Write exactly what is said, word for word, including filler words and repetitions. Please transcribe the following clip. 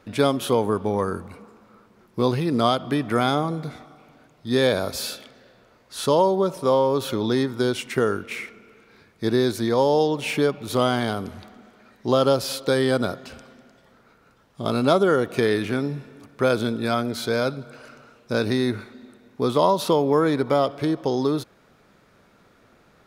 jumps overboard. Will he not be drowned? Yes. So with those who leave this church. It is the old ship Zion. Let us stay in it. On another occasion, President Young said that he was also worried about people losing